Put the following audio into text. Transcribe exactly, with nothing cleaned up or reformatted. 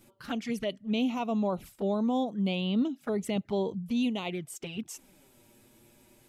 countries that may have a more formal name, for example, the United States.